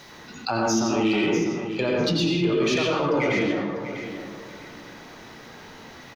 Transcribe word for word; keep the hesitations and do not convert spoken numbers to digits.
Anne Saint-Léger est la petite fille de Richard Plantagenet.